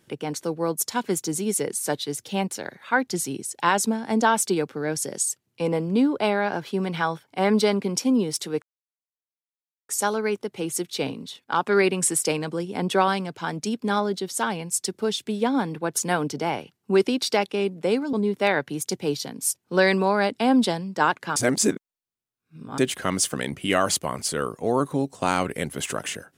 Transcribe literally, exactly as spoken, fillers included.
against the world's toughest diseases such as cancer, heart disease, asthma, and osteoporosis. In a new era of human health, Amgen continues to accelerate the pace of change, operating sustainably and drawing upon deep knowledge of science to push beyond what's known today. With each decade, they release new therapies to patients. Learn more at amgen dot com. Message comes from N P R sponsor Oracle Cloud Infrastructure.